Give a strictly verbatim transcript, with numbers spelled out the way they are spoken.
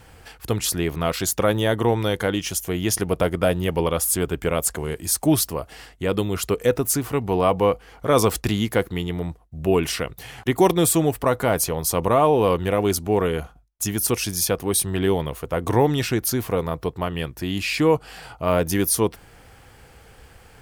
В том числе и в нашей стране огромное количество. Если бы тогда не было расцвета пиратского искусства, я думаю, что эта цифра была бы раза в три, как минимум, больше. Рекордную сумму в прокате он собрал, мировые сборы девятьсот шестьдесят восемь миллионов. Это огромнейшая цифра на тот момент. И еще девятьсот